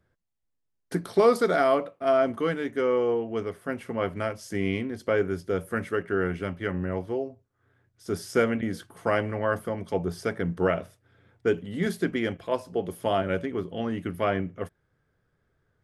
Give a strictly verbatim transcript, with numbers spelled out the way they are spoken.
To close it out, I'm going to go with a French film I've not seen. It's by this the French director Jean-Pierre Melville. It's a seventies crime noir film called The Second Breath that used to be impossible to find. I think it was only you could find a